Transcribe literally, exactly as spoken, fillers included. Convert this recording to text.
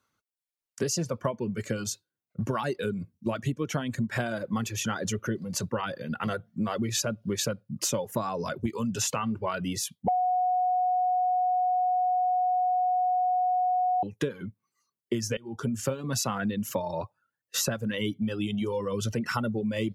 This is the problem, because Brighton, like, people try and compare Manchester United's recruitment to Brighton, and I, like we've said, we've said so far, like, we understand why these will do is they will confirm a signing for seven, eight million euros. I think Hannibal May